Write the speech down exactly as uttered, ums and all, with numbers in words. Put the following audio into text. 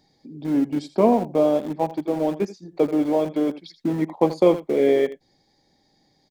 du, du store, ben, ils vont te demander si tu as besoin de tout ce qui est Microsoft et